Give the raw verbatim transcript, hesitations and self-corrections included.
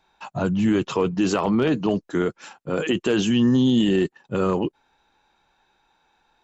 a dû être désarmé. Donc, euh, États-Unis et euh,